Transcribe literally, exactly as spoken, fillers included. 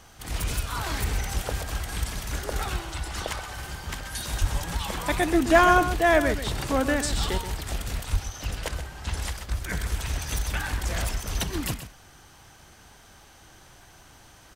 I can do down damage for this shit.